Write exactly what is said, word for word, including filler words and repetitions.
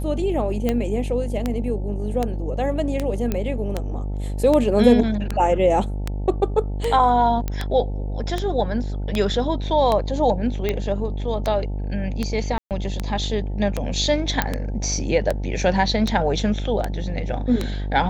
坐地上，我一天每天收的钱肯定比我工资赚的多。但是问题是我现在没这功能嘛，所以我只能在公司待着呀。啊、呃，我我就是我们组有时候做，就是我们组有时候做到嗯一些项目，就是它是那种生产企业的，比如说它生产维生素啊，就是那种，嗯、然后